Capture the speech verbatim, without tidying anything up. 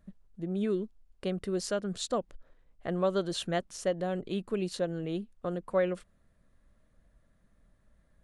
The mule came to a sudden stop, and Mother de Smet sat down equally suddenly on a coil of